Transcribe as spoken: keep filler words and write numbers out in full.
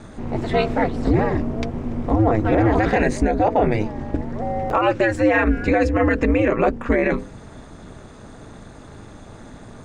It's the twenty-first. Yeah. Oh my goodness, that kind of snuck up on me. Oh look, there's the, um, do you guys remember at the meetup? Look, creative.